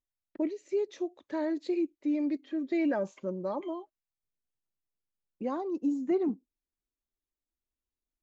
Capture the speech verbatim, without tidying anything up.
Polisiye çok tercih ettiğim bir tür değil aslında ama yani izlerim.